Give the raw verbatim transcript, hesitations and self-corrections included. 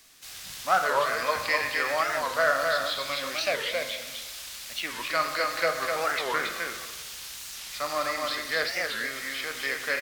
Mother located your wandering parents in so many receptions that you've become good cub reporters too. Someone even suggested you should be accredited.